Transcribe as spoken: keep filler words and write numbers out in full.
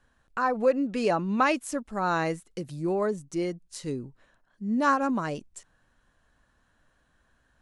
I wouldn't be a mite surprised if yours did too. Not a mite.